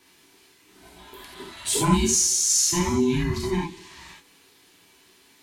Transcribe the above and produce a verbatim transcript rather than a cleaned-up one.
twenty-seven years old.